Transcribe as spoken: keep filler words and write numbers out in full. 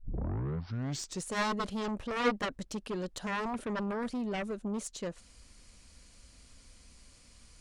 Who's to say that he employed that particular tone from a naughty love of mischief?